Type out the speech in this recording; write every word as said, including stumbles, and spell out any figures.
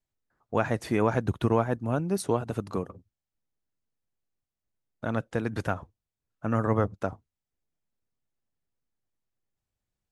واحد في واحد دكتور، واحد مهندس، وواحدة في تجارة. انا التالت بتاعهم. انا الرابع بتاعهم.